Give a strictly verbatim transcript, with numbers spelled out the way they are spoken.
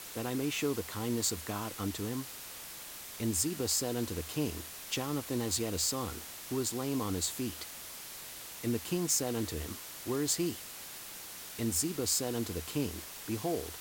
that I may show the kindness of God unto him? And Ziba said unto the king, Jonathan has yet a son, who is lame on his feet. And the king said unto him, Where is he? And Ziba said unto the king, Behold,